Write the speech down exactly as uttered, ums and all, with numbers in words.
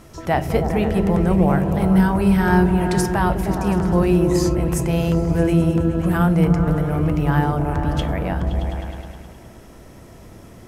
that fit three people no more. And now we have, you know, just about fifty employees and staying really grounded in the Normandy Isle, North Beach area.